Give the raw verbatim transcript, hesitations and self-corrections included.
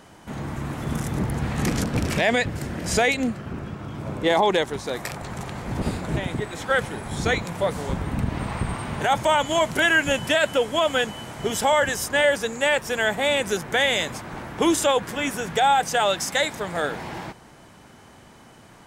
Damn it, Satan. Yeah, hold that for a second. Can't get the scriptures. Satan fucking with me. And I find more bitter than death a woman whose heart is snares and nets and her hands is bands. Whoso pleases God shall escape from her.